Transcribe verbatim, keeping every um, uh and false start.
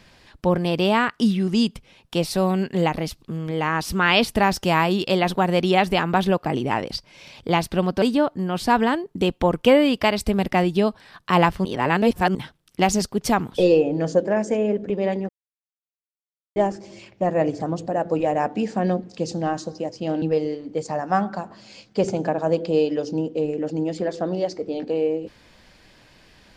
por Nerea y Judith, que son las, las maestras que hay en las guarderías de ambas localidades. Las promotorillo nos hablan de por qué dedicar este mercadillo a la fundida, la noizaduna. Las escuchamos. Eh, nosotras el primer año la realizamos para apoyar a Pífano, que es una asociación a nivel de Salamanca que se encarga de que los, ni- eh, los niños y las familias que tienen que